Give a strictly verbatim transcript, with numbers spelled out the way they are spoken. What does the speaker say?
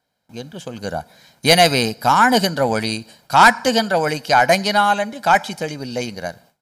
என்று சொல்கிறார். எனவே காணுகின்ற ஒளி காட்டுகின்ற ஒளிக்கு அடங்கினாலன்றி காட்சி தெளிவில்லைங்கிறார்.